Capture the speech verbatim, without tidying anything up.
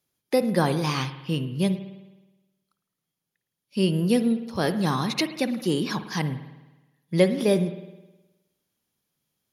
tên gọi là hiền nhân. Hiền nhân thuở nhỏ rất chăm chỉ học hành, lớn lên